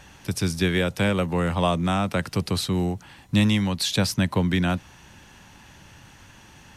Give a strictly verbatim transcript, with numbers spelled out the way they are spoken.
cez deviate, lebo je hladná, tak toto sú, není moc šťastné kombinácie.